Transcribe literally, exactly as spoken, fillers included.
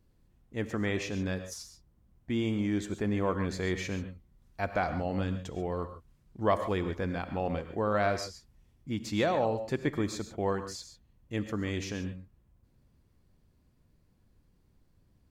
information that's being used within the organization at that moment or roughly within that moment. Whereas E T L typically supports information